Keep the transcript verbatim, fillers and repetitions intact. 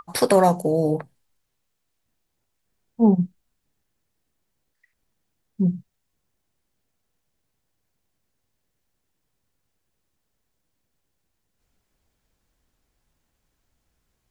아프더라고. 응, 응,